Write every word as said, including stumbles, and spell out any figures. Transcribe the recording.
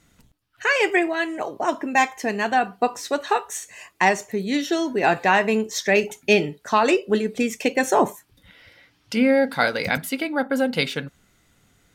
Hi everyone, welcome back to another Books with Hooks. As per usual, we are diving straight in. Carly, will you please kick us off? Dear Carly, I'm seeking representation